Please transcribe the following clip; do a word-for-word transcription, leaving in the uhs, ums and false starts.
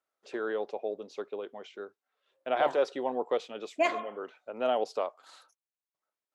material to hold and circulate moisture. And I have yeah. to ask you one more question. I just yeah. remembered, and then I will stop.